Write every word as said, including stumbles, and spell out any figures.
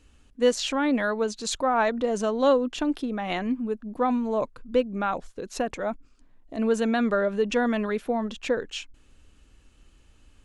This Schreiner was described as a low, chunky man, with grum look, big mouth, et cetera, and was a member of the German Reformed Church.